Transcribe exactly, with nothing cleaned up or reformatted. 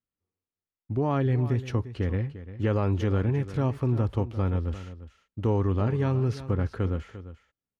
Bu alemde çok kere yalancıların etrafında toplanılır. Doğrular yalnız bırakılır.